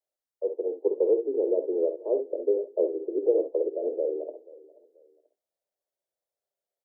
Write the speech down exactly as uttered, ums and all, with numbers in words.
Els transportadors dissenyats universals també els utilitzen els fabricants d'eines.